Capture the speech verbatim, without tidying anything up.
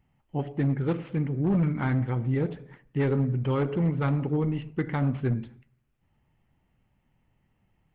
Auf dem Griff sind Runen eingraviert, deren Bedeutung Sandro nicht bekannt sind.